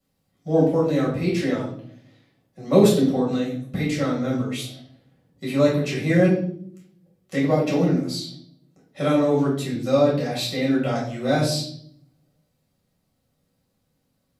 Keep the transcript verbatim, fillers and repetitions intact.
More importantly, our Patreon. And most importantly, Patreon members. If you like what you're hearing, think about joining us. Head on over to the dash standard dot U S